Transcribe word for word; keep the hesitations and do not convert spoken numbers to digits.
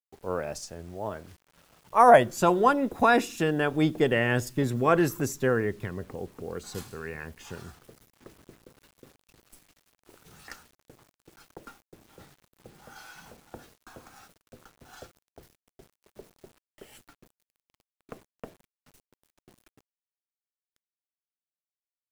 or S N one. All right, so one question that we could ask is, what is the stereochemical force of the reaction?